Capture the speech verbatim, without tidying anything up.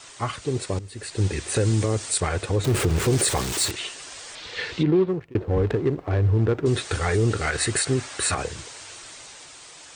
achtundzwanzigsten Dezember zweitausendfünfundzwanzig. Die Losung steht heute im hundertdreiunddreißigsten Psalm.